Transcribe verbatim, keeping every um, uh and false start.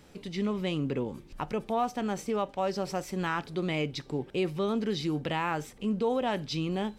oito de novembro. A proposta nasceu após o assassinato do médico Evandro Gil Braz em Douradina,